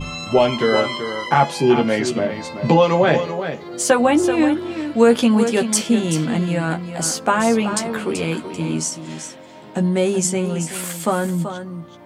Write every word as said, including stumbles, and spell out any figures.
wonder, wonder absolute, absolute amazement, amazement, blown away. Blown away. So when so you're when you working with your team and you're and aspiring, aspiring to create these amazingly fun, fun